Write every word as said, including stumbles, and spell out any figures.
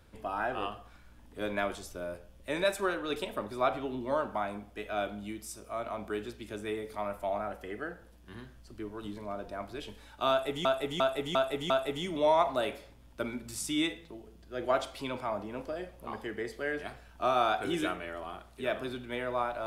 Five, uh-huh. or, and that was just a, and that's where it really came from, because a lot of people weren't buying um, Utes on, on bridges because they had kind of fallen out of favor. Mm-hmm. So people were using a lot of down position. Uh, if you, uh, if you, uh, if you, uh, if you, uh, if you want like the to see it, like watch Pino Palladino play, one of oh. my favorite bass players. Yeah. Uh, plays he's with John Mayer a lot. Yeah, know. plays with Mayer a lot. Uh,